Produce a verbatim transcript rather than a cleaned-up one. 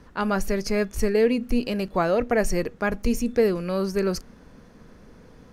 a MasterChef Celebrity en Ecuador para ser partícipe de uno de los